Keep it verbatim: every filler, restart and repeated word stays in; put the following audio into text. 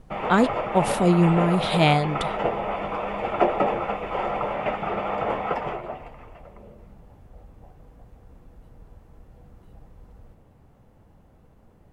I offer you my hand.